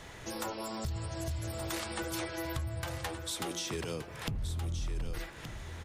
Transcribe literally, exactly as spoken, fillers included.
Switch it up, switch it up.